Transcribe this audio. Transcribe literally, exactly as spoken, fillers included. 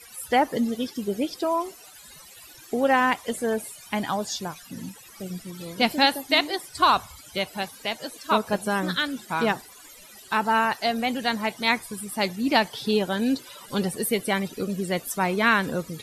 Step in die richtige Richtung oder ist es ein Ausschlachten? Irgendwie so. Der First Step ist top. Der First Step ist top. Das ist ein Anfang. Ja. Aber ähm, wenn du dann halt merkst, es ist halt wiederkehrend und das ist jetzt ja nicht irgendwie seit zwei Jahren irgendwie